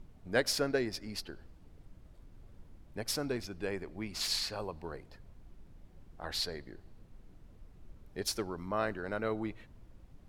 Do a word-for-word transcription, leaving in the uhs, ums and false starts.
Next Sunday is Easter. Next Sunday is the day that we celebrate our Savior. It's the reminder, and I know we